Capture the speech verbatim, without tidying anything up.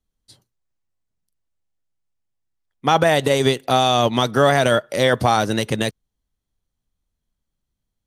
My bad, David. Uh, my girl had her AirPods and they connected.